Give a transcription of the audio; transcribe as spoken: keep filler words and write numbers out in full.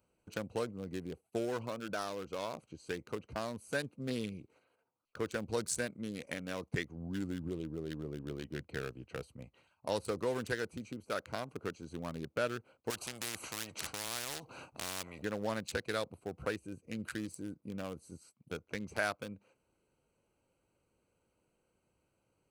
Unplugged, and they'll give you four hundred dollars off. Just say, Coach Collins sent me. Coach Unplugged sent me, and they'll take really, really, really, really, really good care of you. Trust me. Also, go over and check out teach hoops dot com for coaches who want to get better. fourteen-day free trial. Um, you're going to want to check it out before prices increases. You know, it's just that things happen.